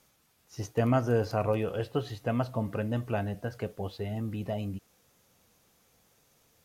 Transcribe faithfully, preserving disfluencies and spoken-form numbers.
Sistemas de desarrollo: estos sistemas comprenden planetas que poseen vida individual.